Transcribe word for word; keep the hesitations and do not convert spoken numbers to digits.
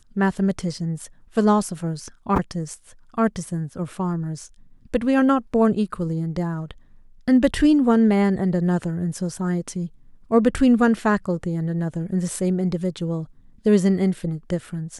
mathematicians, philosophers, artists, artisans, or farmers, but we are not born equally endowed. And between one man and another in society, or between one faculty and another in the same individual, there is an infinite difference.